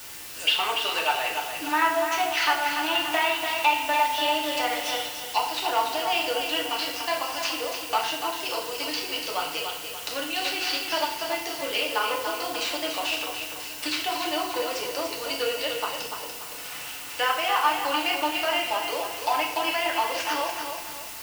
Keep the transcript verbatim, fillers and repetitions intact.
সমস্যা দেখা যায় না। মা বলছে খাবার নেই, তাই একবেলা খেয়ে রোজা রেখেছে। অথচ রমজানে এই দরিদ্রের পাশে থাকার কথা ছিল পার্শ্ববর্তী ও প্রতিবেশী বিদ্যমানদের। ধর্মীয় সেই শিক্ষা বাস্তবায়িত হলে লাঘব হতো নিঃস্বদের কষ্ট, কিছুটা হলেও কমে যেত ধনী দরিদ্রের পার্থক্য। রাবেয়া আর করিমের পরিবারের মতো অনেক পরিবারের অবস্থাও